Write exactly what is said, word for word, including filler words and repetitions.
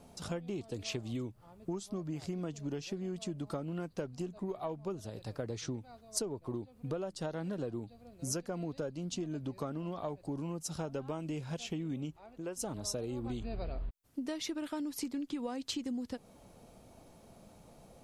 څخه ډیر تنګ شوي یو. اوس نو بیخي مجبوره شوي یو چې دوکانونه تبدیل کړو او بل ځای ته کډه شو. څه وکړو؟ بله چاره نه لرو، ځکه معتادین چې له دوکانونو او کورونو څخه د باندې هر شی ویني له ځانه سره یې وړي. د شبرغان اوسیدونکي وایي چې د موت